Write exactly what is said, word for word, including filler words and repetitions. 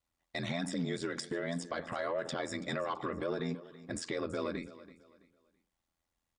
enhancing user experience by prioritizing interoperability and scalability.